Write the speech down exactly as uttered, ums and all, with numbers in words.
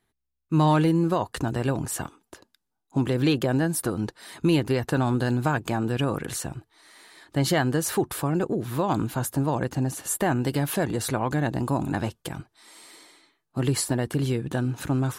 Malin vaknade långsamt. Hon blev liggande en stund, medveten om den vaggande rörelsen. Den kändes fortfarande ovan fast den varit hennes ständiga följeslagare den gångna veckan. Och lyssnade till ljuden från maskinen.